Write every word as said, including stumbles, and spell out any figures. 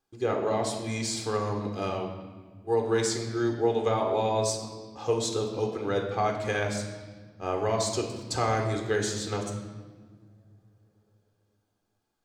We've got Ross Weiss from uh, World Racing Group, World of Outlaws, host of Open Red podcast. Uh, Ross took the time. He was gracious enough to